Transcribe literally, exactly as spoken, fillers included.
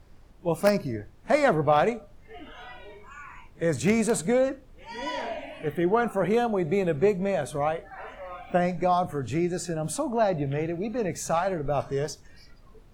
Well, thank you. Hey, everybody. Is Jesus good? If He wasn't for Him, we'd be in a big mess, right? Thank God for Jesus. And I'm so glad you made it. We've been excited about this.